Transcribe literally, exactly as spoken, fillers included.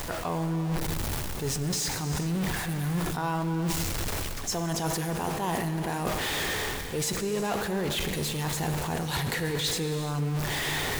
her own business company, you know. Um, so I want to talk to her about that and about, basically about courage, because you have to have quite a lot of courage to um,